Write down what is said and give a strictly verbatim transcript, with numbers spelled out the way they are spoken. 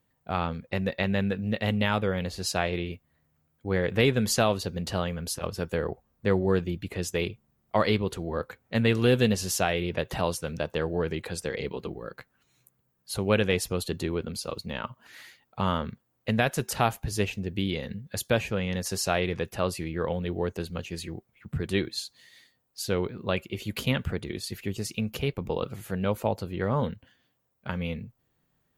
Um, and and then and now they're in a society where they themselves have been telling themselves that they're they're worthy because they are able to work, and they live in a society that tells them that they're worthy because they're able to work. So what are they supposed to do with themselves now? Um, and that's a tough position to be in, especially in a society that tells you you're only worth as much as you, you produce. So like, if you can't produce, if you're just incapable of it for no fault of your own, I mean,